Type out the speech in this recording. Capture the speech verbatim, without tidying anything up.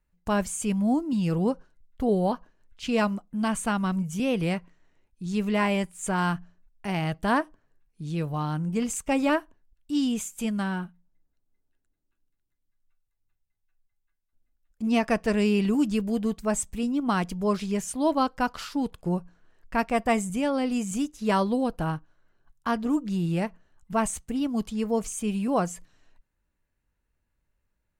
по всему миру то, чем на самом деле является эта евангельская истина. Некоторые люди будут воспринимать Божье Слово как шутку, как это сделали зятья Лота, а другие воспримут его всерьез